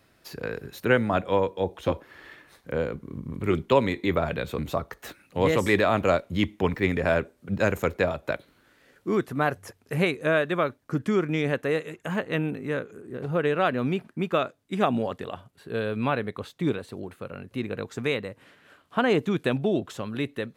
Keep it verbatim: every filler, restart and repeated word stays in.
strömmad och också eh, runt om i, i världen som sagt. Och yes. så blir det andra jippon kring det här, därför teater. Utmärkt. Hej, det var kulturnyheter. Jag, en, jag, jag hörde i radion Mika Ihamuotila, Marimekos styrelseordförande, tidigare också vd. Han har gett ut en bok som lite